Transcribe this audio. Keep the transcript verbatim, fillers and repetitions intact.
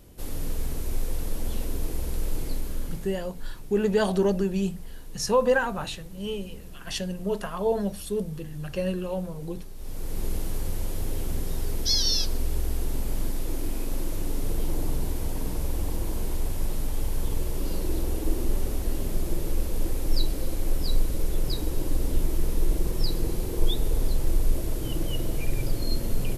بتاعه واللي بياخده راضي بيه. بس هو بيلعب عشان ايه؟ عشان المتعة، هو مبسوط بالمكان اللي هو موجود.